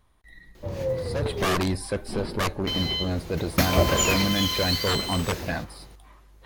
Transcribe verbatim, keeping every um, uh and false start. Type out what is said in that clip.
Such bodies' success likely influenced the design of the permanent joint bolt on defense.